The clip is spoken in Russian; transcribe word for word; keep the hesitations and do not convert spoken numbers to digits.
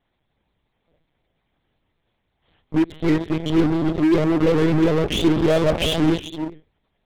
Я вообще, я вообще.